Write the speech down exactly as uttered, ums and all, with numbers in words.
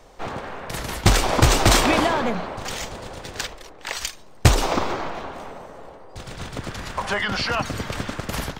Reloading. I'm taking the shot.